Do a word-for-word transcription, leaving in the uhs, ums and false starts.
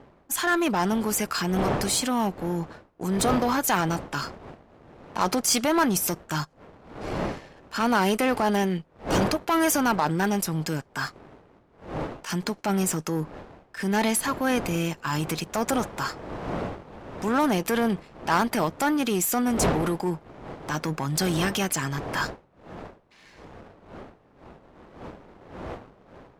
사람이 많은 곳에 가는 것도 싫어하고 운전도 하지 않았다. 나도 집에만 있었다. 반 아이들과는 단톡방에서나 만나는 정도였다. 단톡방에서도 그날의 사고에 대해 아이들이 떠들었다. 물론 애들은 나한테 어떤 일이 있었는지 모르고 나도 먼저 이야기하지 않았다.